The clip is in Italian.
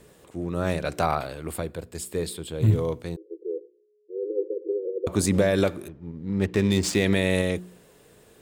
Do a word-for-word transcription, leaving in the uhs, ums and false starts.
uno è in realtà lo fai per te stesso, cioè io penso che così bella mettendo insieme